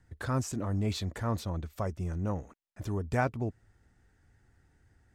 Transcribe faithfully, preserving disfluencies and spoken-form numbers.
the constant our nation counts on to fight the unknown, and through adaptable